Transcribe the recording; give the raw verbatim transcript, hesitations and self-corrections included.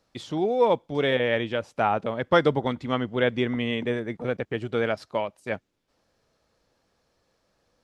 su oppure eri già stato? E poi dopo continuami pure a dirmi de- de- cosa ti è piaciuto della Scozia.